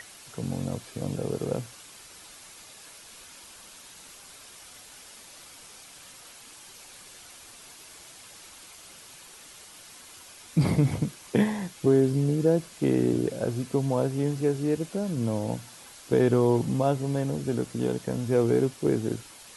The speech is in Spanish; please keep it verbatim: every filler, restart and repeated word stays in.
como una opción, la verdad. Pues mira que así como a ciencia cierta, no, pero más o menos de lo que yo alcancé a ver, pues es